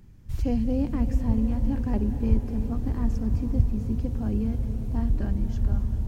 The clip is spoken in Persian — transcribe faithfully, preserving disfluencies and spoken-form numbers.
چهره اکثریت غریب به اتفاق اساتید فیزیک پایه در دانشگاه